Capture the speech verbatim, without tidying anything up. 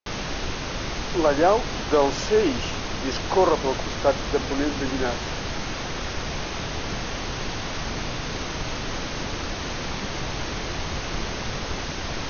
La llau del Seix discorre pel costat de ponent de Llinars.